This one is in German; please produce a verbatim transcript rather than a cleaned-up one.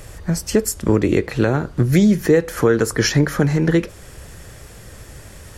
Erst jetzt wurde ihr klar, wie wertvoll das Geschenk von Hendrik